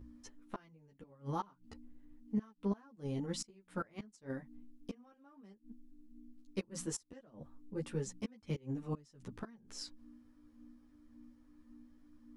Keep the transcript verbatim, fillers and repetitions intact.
finding the door locked, knocked loudly and received for answer, "In one moment." It was the spittle, which was imitating the voice of the prince.